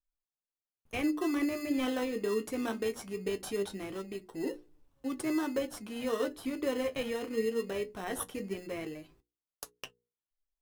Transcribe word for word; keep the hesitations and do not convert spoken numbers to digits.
En kumane minyalo yudo ute ma bechgi bet yot Nairobi ku? Ute ma bechgi yot yudore e yor Ruiru Bypass kidhi mbele.